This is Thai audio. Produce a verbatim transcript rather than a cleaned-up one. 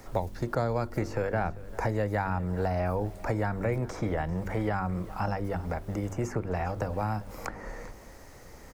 บอกพี่ก้อยว่าคือเชิดอะพยายามแล้วพยายามเร่งเขียนพยายามอะไรอย่างแบบดีที่สุดแล้วแต่ว่า